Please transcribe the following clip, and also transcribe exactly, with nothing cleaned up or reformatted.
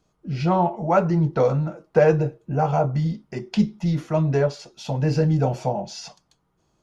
Jean Waddington, Ted Larrabee et Kitty Flanders sont des amis d'enfance.